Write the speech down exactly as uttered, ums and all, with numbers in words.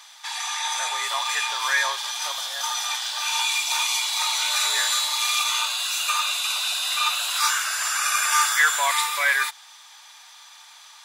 That way you don't hit the rails coming in here. Gearbox divider.